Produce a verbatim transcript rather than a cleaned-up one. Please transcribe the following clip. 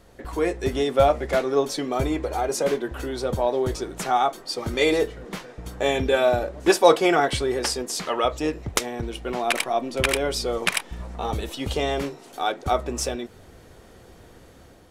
I quit, they gave up, it got a little too money, but I decided to cruise up all the way to the top, so I made it. And uh, this volcano actually has since erupted, and there's been a lot of problems over there, so um, if you can, I, I've been sending